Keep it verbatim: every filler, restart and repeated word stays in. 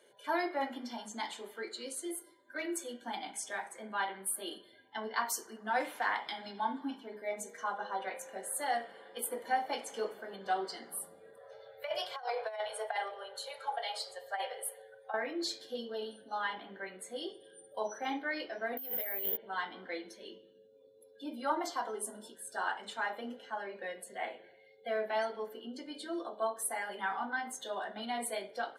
Calorie Burn contains natural fruit juices, green tea plant extract and vitamin C, and with absolutely no fat and only one point three grams of carbohydrates per serve, it's the perfect guilt-free indulgence. Veggie Calorie Burn is available in two combinations of flavours, orange, kiwi, lime and green tea, or cranberry, aronia berry, lime and green tea. Give your metabolism a kickstart and try Veggie Calorie Burn today. They're available for individual or bulk sale in our online store amino z dot